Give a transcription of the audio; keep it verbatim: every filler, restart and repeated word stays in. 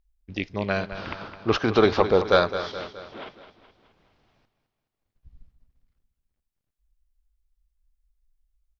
Dick non è lo scrittore che fa per te.